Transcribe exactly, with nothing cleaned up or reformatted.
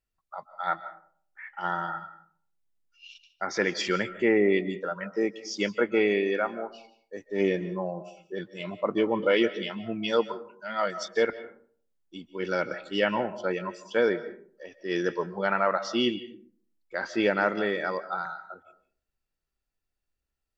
a, a, a selecciones que literalmente que siempre que éramos, este, nos, teníamos partido contra ellos, teníamos un miedo porque nos iban a vencer. Y pues la verdad es que ya no, o sea, ya no sucede. Este, le podemos ganar a Brasil, casi ganarle a, a